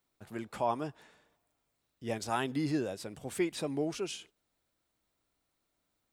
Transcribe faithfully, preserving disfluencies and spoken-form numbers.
vil komme i hans egen lighed, altså en profet som Moses.